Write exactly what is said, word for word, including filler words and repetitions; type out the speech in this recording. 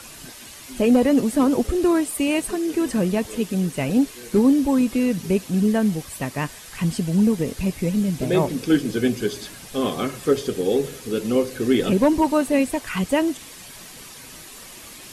자, 이날은 우선 오픈도어스의 선교 전략 책임자인 론 보이드 맥밀런 목사가 감시 목록을 발표했는데요. 앨범 보고서에서 가장